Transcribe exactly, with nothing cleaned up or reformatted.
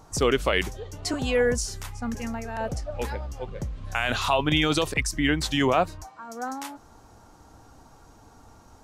certified? Two years, something like that. Okay, okay. And how many years of experience do you have? Around